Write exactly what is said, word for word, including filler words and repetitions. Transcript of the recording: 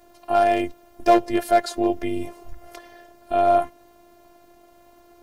I doubt the effects will be uh,